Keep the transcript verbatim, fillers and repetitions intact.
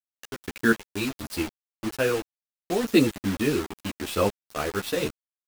Security Agency entitled Four Things You Can Do to Keep Yourself Cyber Safe.